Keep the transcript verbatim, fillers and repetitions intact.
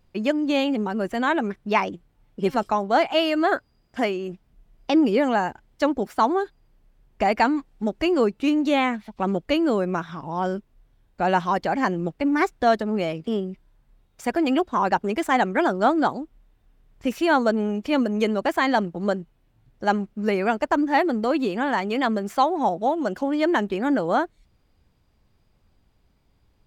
Dân gian thì mọi người sẽ nói là mặt dày. Thì và còn với em á, thì em nghĩ rằng là trong cuộc sống á, kể cả một cái người chuyên gia hoặc là một cái người mà họ gọi là họ trở thành một cái master trong nghề, thì sẽ có những lúc họ gặp những cái sai lầm rất là ngớ ngẩn. Thì khi mà mình khi mà mình nhìn vào cái sai lầm của mình, làm liệu rằng cái tâm thế mình đối diện nó là như nào, mình xấu hổ, mình không dám làm chuyện đó nữa,